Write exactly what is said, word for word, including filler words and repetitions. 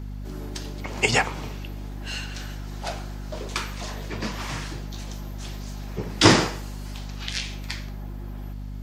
Y ya.